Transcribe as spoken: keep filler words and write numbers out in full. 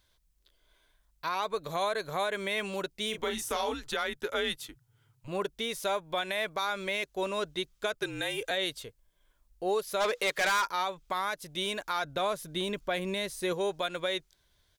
आब घर घरमे मूर्ति बैसाओल जाइत अछि, मूर्तिसभ बनयबामे कोनो दिक्कत नहि अछि, ओसभ एकरा आब पाँच दिन आ दस दिन पहिने सेहो बनबैत